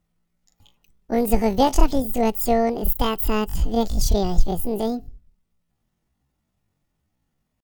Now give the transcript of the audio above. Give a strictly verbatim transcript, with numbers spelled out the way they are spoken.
Unsere wirtschaftliche Situation ist derzeit wirklich schwierig, wissen Sie?